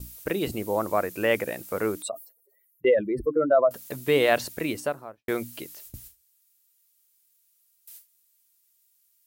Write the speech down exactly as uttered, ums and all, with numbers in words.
prisnivån varit lägre än förutsatt. Delvis på grund av att V R:s priser har sjunkit.